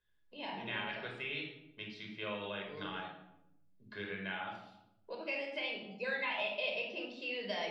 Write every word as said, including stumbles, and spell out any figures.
Yeah, okay. Inadequacy makes you feel like Mm. not good enough. Well, because it's saying you're not, it, it, it can cue the